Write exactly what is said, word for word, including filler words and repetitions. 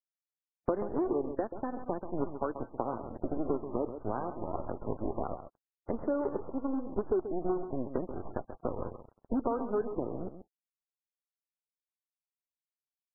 But in England, that satisfaction was hard to find because of those red flag laws I told you about. And so, Stephen disobedient inventor steps forward. You've already heard his name.